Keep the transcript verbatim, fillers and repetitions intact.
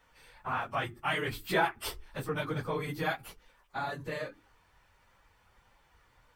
uh, by Irish Jack, as we're now going to call you, Jack. And uh,